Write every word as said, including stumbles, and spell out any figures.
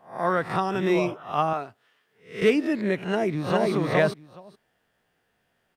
our economy. Uh, David McKnight, who's also a guest